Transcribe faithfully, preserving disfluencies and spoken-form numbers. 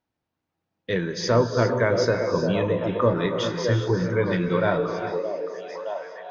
El South Arkansas Community College se encuentra en El Dorado.